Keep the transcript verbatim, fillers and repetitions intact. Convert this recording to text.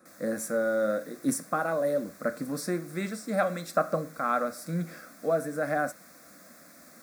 essa, esse paralelo, para que você veja se realmente está tão caro assim, ou às vezes a reação